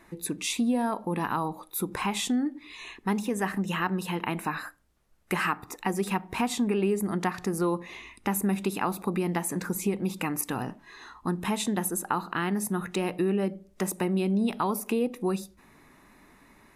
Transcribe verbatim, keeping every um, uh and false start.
zu Cheer oder auch zu Passion. Manche Sachen, die haben mich halt einfach gehabt. Also ich habe Passion gelesen und dachte so, das möchte ich ausprobieren, das interessiert mich ganz doll. Und Passion, das ist auch eines noch der Öle, das bei mir nie ausgeht, wo ich